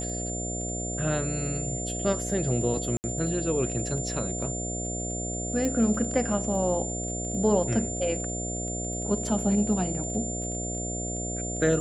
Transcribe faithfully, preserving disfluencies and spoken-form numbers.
한 초등학생 정도가 좀 현실적으로 괜찮지 않을까? 왜 그럼 그때 가서 뭘 음. 어떻게 고쳐서 행동하려고? 그때로